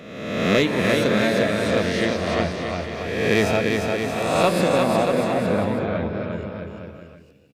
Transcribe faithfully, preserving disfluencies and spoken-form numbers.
सबसे